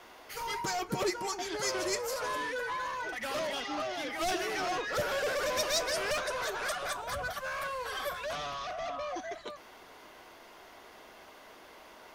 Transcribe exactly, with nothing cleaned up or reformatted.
You better body block, you bitches! I got it, I got it! Where'd you go?